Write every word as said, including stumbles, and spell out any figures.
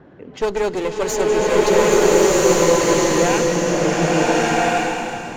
Yo creo que el esfuerzo que se ha hecho